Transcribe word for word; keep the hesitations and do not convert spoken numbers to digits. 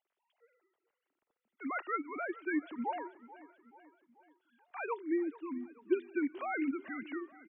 My friend, when I say tomorrow, I don't mean some distant time in the future.